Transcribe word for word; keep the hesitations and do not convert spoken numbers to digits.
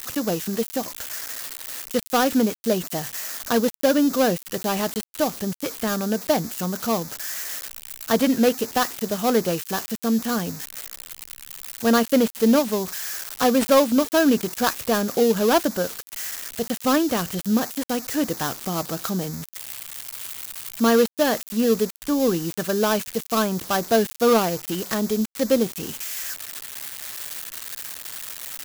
walked away from the shop. Just five minutes later, I was so engrossed that I had to stop and sit down on a bench on the cob. I didn't make it back to the holiday flat for some time. When I finished the novel, I resolved not only to track down all her other books, but to find out as much as I could about Barbara Comyns. My research yielded stories of a life defined by both variety and instability.